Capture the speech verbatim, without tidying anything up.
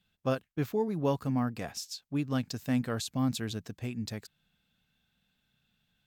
But before we welcome our guests, we'd like to thank our sponsors at the Payton Tech.